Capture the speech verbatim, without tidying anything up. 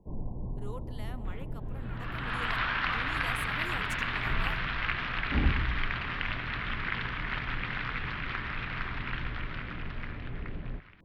ரோட்ல மழைக்கு அப்புறம் நடக்க முடியல. துணியில சகதி அடிச்சிட்டு போறாங்க.